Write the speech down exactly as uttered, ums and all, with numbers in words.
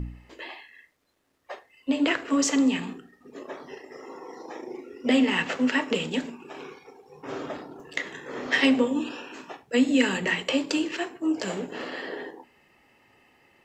nên đắc vô sanh nhận. Đây là phương pháp đệ nhất. hai mươi bốn. Bấy giờ Đại Thế Chí Pháp Vương Tử